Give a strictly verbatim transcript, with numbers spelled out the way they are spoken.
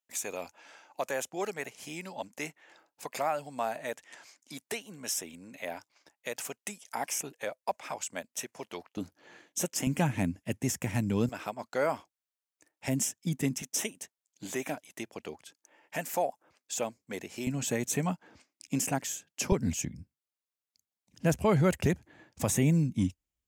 et cetera. Og da jeg spurgte Mette Heeno om det, forklarede hun mig, at ideen med scenen er, at fordi Axel er ophavsmand til produktet, så tænker han, at det skal have noget med ham at gøre. Hans identitet ligger i det produkt. Han får, som Mette Heeno sagde til mig, en slags tunnelsyn. Lad os prøve at høre et klip fra scenen i